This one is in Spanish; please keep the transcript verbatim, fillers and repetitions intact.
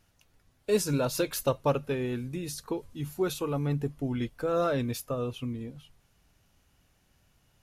Es la sexta parte del disco y fue solamente publicada en Estados Unidos.